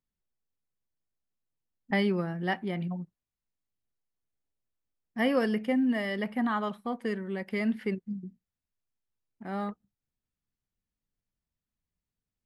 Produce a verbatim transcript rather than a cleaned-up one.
ايوه، لا يعني هو. ايوه، اللي كان لا كان على الخاطر لا كان في. اه.